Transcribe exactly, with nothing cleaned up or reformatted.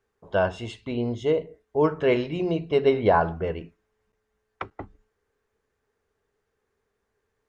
Si spinge oltre il limite degli alberi.